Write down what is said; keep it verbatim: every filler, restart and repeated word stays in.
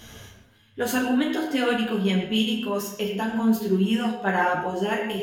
Los argumentos teóricos y empíricos están construidos para apoyar